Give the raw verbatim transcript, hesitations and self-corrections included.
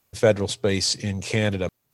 federal space in Canada.